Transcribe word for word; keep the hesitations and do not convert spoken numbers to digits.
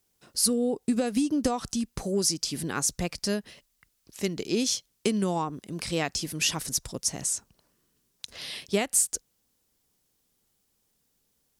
so überwiegen doch die positiven Aspekte, finde ich, enorm im kreativen Schaffensprozess. Jetzt